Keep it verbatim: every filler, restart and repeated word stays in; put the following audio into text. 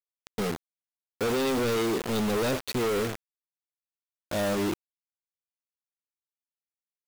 But anyway, on the left here, uh,